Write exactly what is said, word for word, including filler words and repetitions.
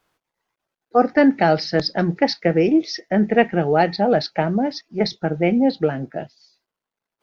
Porten calces amb cascavells entrecreuats a les cames i espardenyes blanques.